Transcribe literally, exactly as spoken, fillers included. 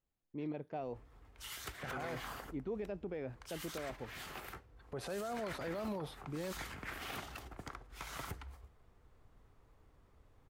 Mi mercado. Ah. ¿Y tú qué tal tu pega? ¿Qué tal tu trabajo? Pues ahí vamos, ahí vamos, bien.